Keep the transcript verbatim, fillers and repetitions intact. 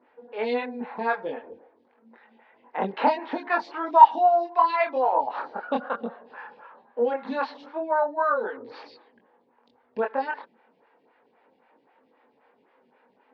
in heaven. And Ken took us through the whole Bible on just four words. But that's